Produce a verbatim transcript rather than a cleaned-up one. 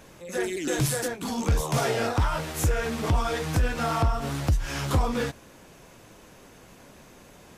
Du bist meine Atzen heute Nacht. Komm mit.